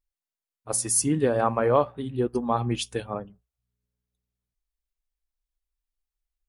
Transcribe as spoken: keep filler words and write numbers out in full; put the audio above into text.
A Sicília é a maior ilha do mar Mediterrâneo.